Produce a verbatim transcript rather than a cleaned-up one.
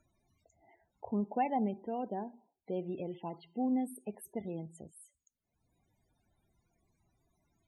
Cun quella metoda devi el fatg bunas experienzas.